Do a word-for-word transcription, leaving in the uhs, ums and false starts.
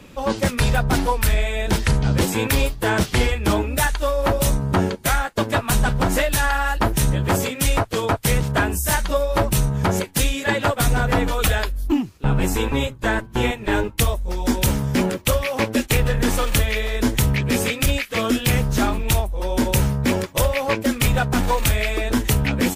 Ojo que mira pa' comer, la vecinita tiene un gato, gato que mata por celar, el vecinito que es tan sato, se tira y lo van a degollar. La vecinita tiene antojo, antojo que quiere resolver, el vecinito le echa un ojo, ojo que mira pa' comer.